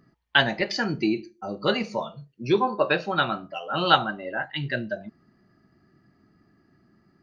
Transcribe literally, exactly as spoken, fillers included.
En aquest sentit, el codi font juga un paper fonamental en la manera en què entenem